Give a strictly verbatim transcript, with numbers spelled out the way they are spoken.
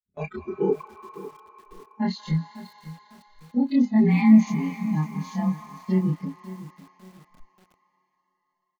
Alcohol. Question. What does the man say about the self-study?